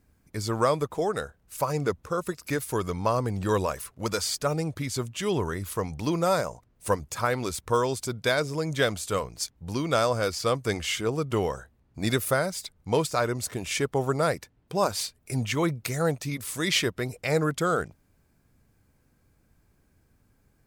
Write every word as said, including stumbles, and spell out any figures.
is around the corner. Find the perfect gift for the mom in your life with a stunning piece of jewelry from Blue Nile. From timeless pearls to dazzling gemstones, Blue Nile has something she'll adore. Need it fast? Most items can ship overnight. Plus, enjoy guaranteed free shipping and return.